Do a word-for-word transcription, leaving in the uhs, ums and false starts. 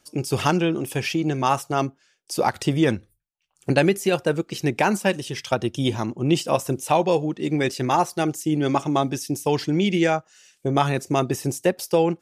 und zu handeln und verschiedene Maßnahmen zu aktivieren. Und damit sie auch da wirklich eine ganzheitliche Strategie haben und nicht aus dem Zauberhut irgendwelche Maßnahmen ziehen, wir machen mal ein bisschen Social Media, wir machen jetzt mal ein bisschen Stepstone,